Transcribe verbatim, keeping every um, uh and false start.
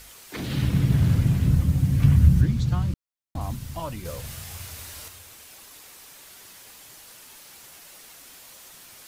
Dreamstime dot com audio.